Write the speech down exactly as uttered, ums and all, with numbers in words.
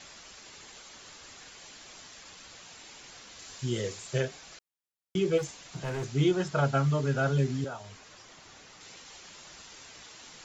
Yes. Te vives, te desvives tratando de darle vida a otros.